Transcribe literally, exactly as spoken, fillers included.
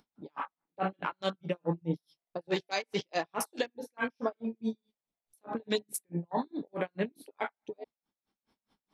ja, dann mit anderen wiederum nicht. Also ich weiß nicht, äh, hast du denn bislang schon mal irgendwie Supplements genommen oder nimmst du aktuell?